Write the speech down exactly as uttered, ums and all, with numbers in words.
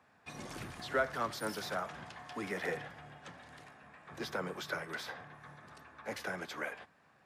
Stratcom sends us out. We get hit. This time it was Tigris. Next time it's Red.